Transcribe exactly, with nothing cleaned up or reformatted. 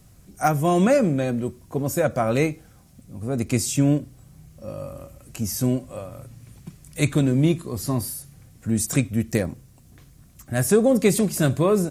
avant même, même de commencer à parler donc, des questions euh, qui sont euh, économiques au sens plus strict du terme. La seconde question qui s'impose,